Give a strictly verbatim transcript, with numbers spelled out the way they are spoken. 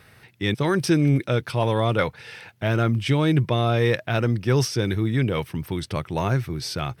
in Thornton, uh, Colorado. And I'm joined by Adam Gilson, who you know from Foos Talk Live, who's uh,